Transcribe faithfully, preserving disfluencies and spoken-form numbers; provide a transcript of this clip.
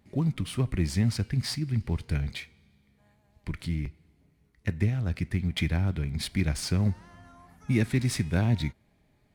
quanto sua presença tem sido importante, porque é dela que tenho tirado a inspiração e a felicidade